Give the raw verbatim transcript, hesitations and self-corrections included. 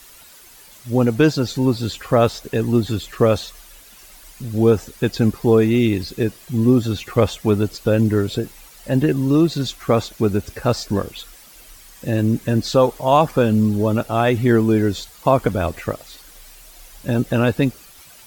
when a business loses trust, it loses trust with its employees, it loses trust with its vendors, it, and it loses trust with its customers. And and so often when I hear leaders talk about trust, and, and I think